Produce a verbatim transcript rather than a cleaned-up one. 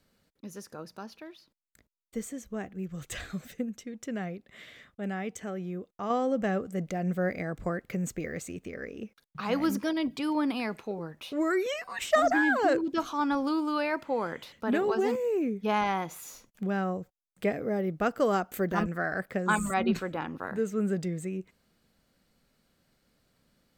Is this Ghostbusters? This is what we will delve into tonight when I tell you all about the Denver airport conspiracy theory. I and was going to do an airport. Were you? Shut I was up. Gonna do the Honolulu airport, but no it wasn't. Way. Yes. Well, get ready. Buckle up for Denver. because I'm, I'm ready for Denver. This one's a doozy.